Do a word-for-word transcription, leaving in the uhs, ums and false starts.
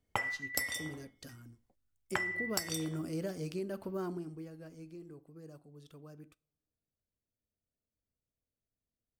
dakiika kkumi na ttaano. Enkuba eno era egenda kubaamu embuyaga egenda okubeera ku buzito bwa bitu